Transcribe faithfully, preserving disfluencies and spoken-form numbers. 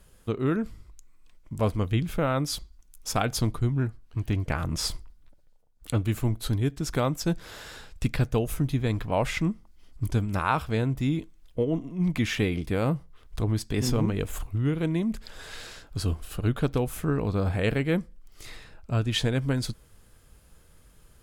Der Öl, was man will für eins, Salz und Kümmel und den Gans. Und wie funktioniert das Ganze? Die Kartoffeln, die werden gewaschen und danach werden die ungeschält, ja. Darum ist es besser, mhm. wenn man ja frühere nimmt, also Frühkartoffel oder heurige. Äh, die schneidet man in so